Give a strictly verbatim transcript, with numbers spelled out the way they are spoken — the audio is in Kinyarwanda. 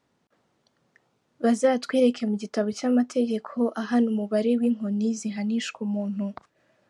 Bazatwereke mu gitabo cy'amategeko ahana umubare w'inkoni zihanishwa umuntu.